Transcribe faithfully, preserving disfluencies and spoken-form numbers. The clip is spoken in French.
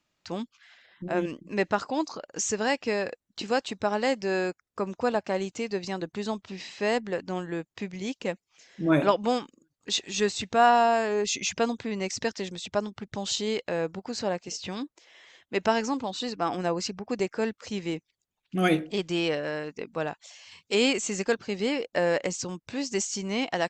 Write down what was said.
Oui, Hem, mais par contre, c'est vrai que, tu vois, tu parlais de comme quoi la qualité devient de plus en plus faible dans le public. ouais, Alors bon, je je suis pas, heu, je je suis pas non plus une experte et je me suis pas non plus penchée, heu, beaucoup sur la question. Mais par exemple en Suisse, ben, on a aussi beaucoup d'écoles privées ouais, et des, heu, des voilà et ces écoles privées, heu, elles sont plus destinées à la